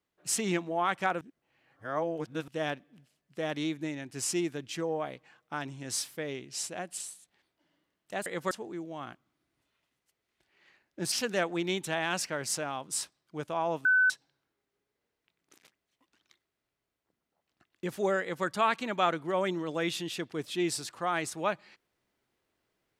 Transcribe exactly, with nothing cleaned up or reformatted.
see him walk out of oh, that, that evening and to see the joy on his face. That's, that's if that's what we want. It's that we need to ask ourselves with all of this. If we're, if we're talking about a growing relationship with Jesus Christ, what,